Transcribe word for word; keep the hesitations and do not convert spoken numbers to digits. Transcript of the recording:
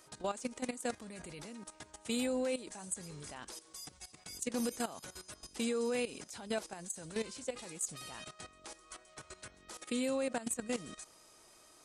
워싱턴에서 보내드리는 브이오에이 방송입니다. 지금부터 브이오에이 저녁 방송을 시작하겠습니다. 브이오에이 방송은